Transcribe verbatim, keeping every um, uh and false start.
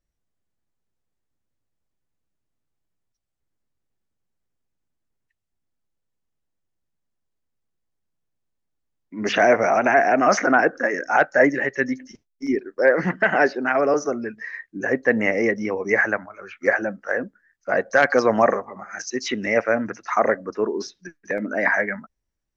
مش عارف، انا انا اصلا قعدت قعدت اعيد الحته دي كتير، فاهم؟ عشان احاول اوصل لل- للحته النهائيه دي، هو بيحلم ولا مش بيحلم، فاهم؟ فعدتها كذا مره، فما حسيتش ان هي، فاهم، بتتحرك، بترقص، بتعمل اي حاجه.